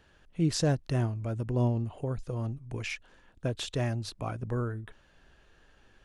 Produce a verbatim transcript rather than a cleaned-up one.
He sat down by the blown hawthorn bush that stands by the burg.